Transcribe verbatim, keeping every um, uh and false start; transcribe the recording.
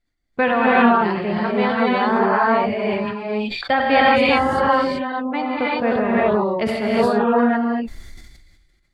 Pero bueno, déjame ayudarte. También estaba en un momento, pero eso es lo bueno.